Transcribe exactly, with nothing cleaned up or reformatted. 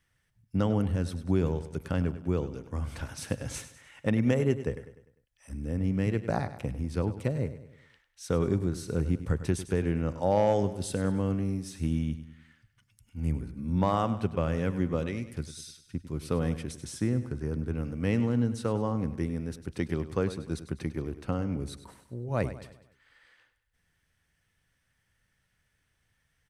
No one has will, the kind of will that Ram Dass has. And he made it there. And then he made it back, and he's okay. So it was, uh, he participated in all of the ceremonies. He, he was mobbed by everybody because people were so anxious to see him because he hadn't been on the mainland in so long, and being in this particular place at this particular time was quite